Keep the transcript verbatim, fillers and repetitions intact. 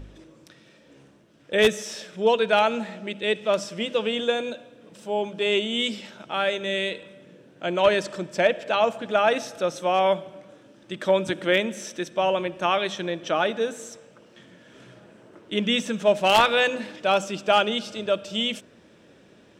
Es wurde dann mit etwas Widerwillen vom D I eine, ein neues Konzept aufgegleist. Das war die Konsequenz des parlamentarischen Entscheides. In diesem Verfahren, das sich da nicht in der Tiefe